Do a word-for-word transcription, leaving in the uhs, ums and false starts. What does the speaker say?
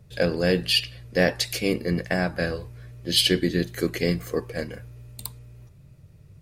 alleged that Cain and Abel distributed cocaine for Penna.